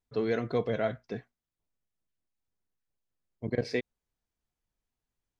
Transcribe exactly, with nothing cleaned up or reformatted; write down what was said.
tuvieron que operarte. Porque sí,